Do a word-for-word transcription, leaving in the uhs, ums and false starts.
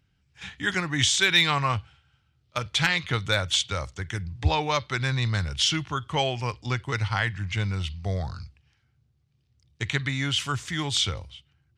You're going to be sitting on a, a tank of that stuff that could blow up at any minute. Super cold liquid hydrogen is born. It can be used for fuel cells.